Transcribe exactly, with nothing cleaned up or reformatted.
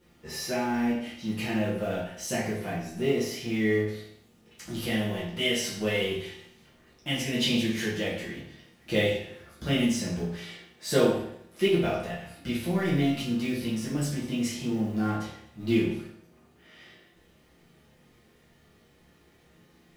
the side, you kind of uh, sacrifice this here, you kind of went this way, and it's going to change your trajectory, okay? Plain and simple. So think about that. Before a man can do things, there must be things he will not do.